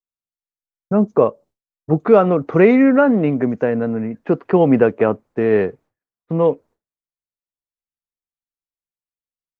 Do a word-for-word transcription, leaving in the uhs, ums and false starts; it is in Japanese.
なんか、僕、あの、トレイルランニングみたいなのにちょっと興味だけあって、その、